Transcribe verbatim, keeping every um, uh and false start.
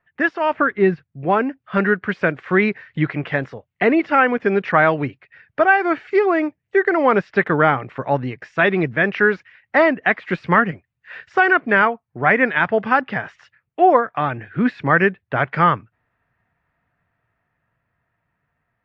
This offer is one hundred percent free. You can cancel anytime within the trial week. But I have a feeling you're going to want to stick around for all the exciting adventures and extra smarting. Sign up now right in Apple Podcasts or on who smarted dot com.